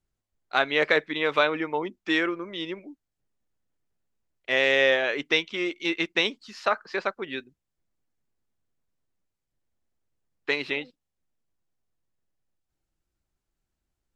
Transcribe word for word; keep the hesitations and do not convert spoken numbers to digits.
A minha caipirinha vai um limão inteiro, no mínimo. É, e tem que, e, e tem que sac- ser sacudido. Tem gente.